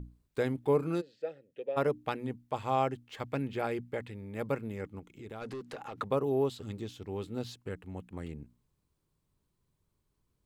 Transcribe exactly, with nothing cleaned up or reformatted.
تٔمۍ کوٚر نہٕ زانٛہہ دُبارٕ پننہِ پہاڑ چھپن جایہِ پٮ۪ٹھ نٮ۪بر نیرنُک اِرادٕ تہٕ اکبر اوس أہنٛدِس روزنس پٮ۪ٹھ مطمعین۔